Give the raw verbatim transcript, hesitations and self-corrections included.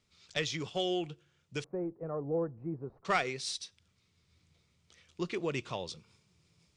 as you hold the faith in our Lord Jesus Christ, look at what he calls him.